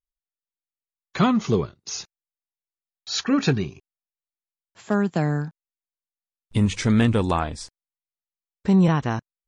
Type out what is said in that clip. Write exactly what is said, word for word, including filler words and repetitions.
Confluence. Scrutiny. Further. Instrumentalize. Piñata.